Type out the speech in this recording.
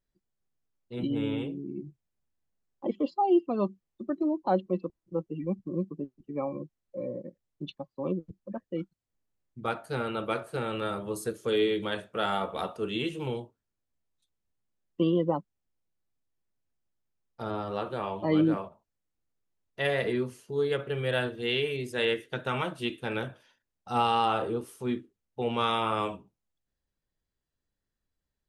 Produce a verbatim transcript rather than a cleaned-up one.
Uhum. E aí foi só isso, mas eu super tenho vontade de conhecer o francês juntinho, se você tiver um, é, indicações, eu aceito. Bacana, bacana. Você foi mais para turismo? Sim, exato. Ah, legal, Aí, legal. É, eu fui a primeira vez, aí fica até uma dica, né? Ah, eu fui pra uma